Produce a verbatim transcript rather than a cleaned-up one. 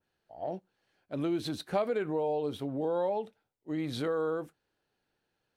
and lose its coveted role as the world reserve